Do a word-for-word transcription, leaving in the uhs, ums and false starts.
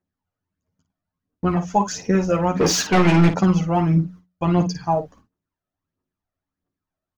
When a fox hears a racket screaming, he comes running, but not to help.